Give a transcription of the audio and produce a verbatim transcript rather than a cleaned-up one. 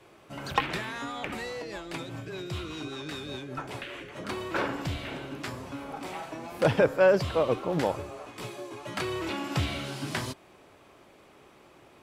First goal, come on.